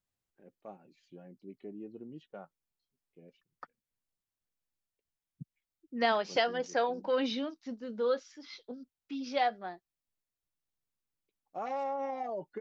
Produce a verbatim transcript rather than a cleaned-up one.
Epá, isso já implicaria dormir cá. Queres? Não, chama Partimos só um aqui. conjunto de doces um pijama. Ah, ok,